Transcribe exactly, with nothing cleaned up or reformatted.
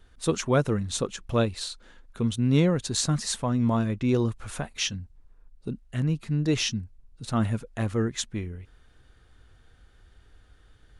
Such weather in such a place comes nearer to satisfying my ideal of perfection than any condition that I have ever experienced.